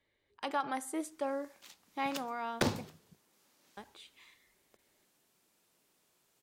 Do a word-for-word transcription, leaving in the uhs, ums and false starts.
I got my sister. Hi, Nora. Much.